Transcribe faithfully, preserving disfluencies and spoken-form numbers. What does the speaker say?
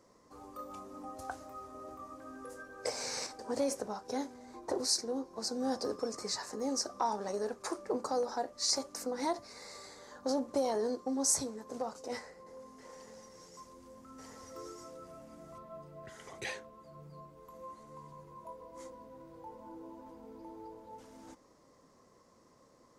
Du må reise tilbake til Oslo, og så møter du politisjefen din, så avlegger du rapport om hva du har sett for noe her, og så ber du om å sende det tilbake. Ok.